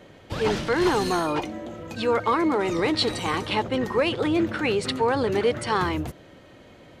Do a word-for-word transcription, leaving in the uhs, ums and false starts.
Inferno mode. Your armor and wrench attack have been greatly increased for a limited time.